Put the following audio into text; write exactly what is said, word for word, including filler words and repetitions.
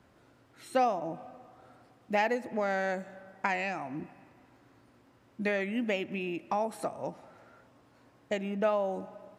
So that is where I am. There you may be also. And you know,